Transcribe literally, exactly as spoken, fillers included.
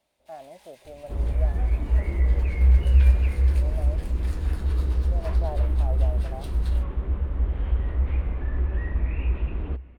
อ่านหนังสือพิมพ์วันนี้ยังรู้ไหมเรื่องมันกลายเป็นข่าวใหญ่ไปแล้ว